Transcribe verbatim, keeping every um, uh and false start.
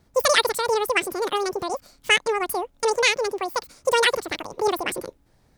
He studied architecture at the University of Washington in the early nineteen thirties, fought in World War Two, and when he came back in nineteen forty-six, he joined the architecture faculty at the University of Washington.